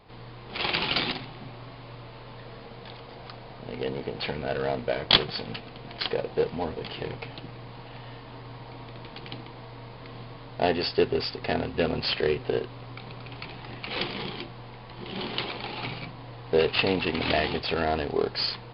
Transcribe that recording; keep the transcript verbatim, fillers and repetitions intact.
Again, you can turn that around backwards and it's got a bit more of a kick. I just did this to kind of demonstrate that that changing the magnets around it works